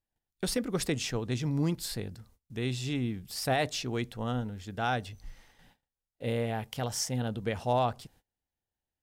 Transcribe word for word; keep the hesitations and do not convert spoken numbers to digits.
Eu sempre gostei de show, desde muito cedo. Desde sete, oito anos de idade. É aquela cena do berroque.